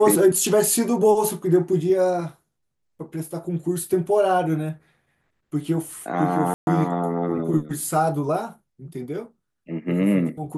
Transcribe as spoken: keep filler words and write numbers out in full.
Fosse- Antes tivesse sido bolsa, porque daí eu podia prestar concurso temporário, né? Porque eu, porque eu Ah, fui concursado lá, entendeu? Eu fui uhum,